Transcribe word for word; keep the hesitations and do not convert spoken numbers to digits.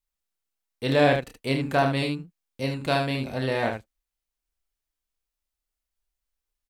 Alert incoming, incoming alert.